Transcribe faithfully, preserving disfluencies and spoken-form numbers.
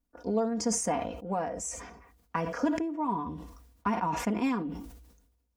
learned to say was, I could be wrong. I often am.